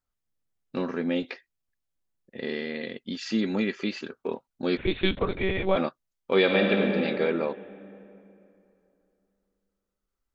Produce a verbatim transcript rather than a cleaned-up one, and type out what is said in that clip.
en un remake. Eh, y sí, muy difícil el juego. Muy difícil porque, bueno, obviamente me tenía que verlo